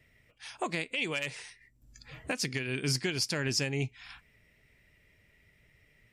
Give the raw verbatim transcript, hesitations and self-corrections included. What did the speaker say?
Okay, anyway, that's a good as good a start as any.